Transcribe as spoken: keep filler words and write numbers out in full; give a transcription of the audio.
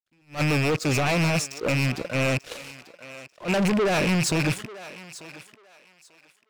wann du wo zu sein hast und, äh, und dann sind wir da eben zurückgeflogen.